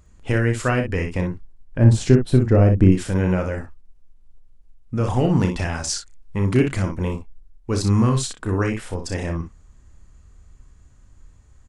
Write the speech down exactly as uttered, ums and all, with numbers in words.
hairy fried bacon, and strips of dried beef in another. The homely task, in good company, was most grateful to him.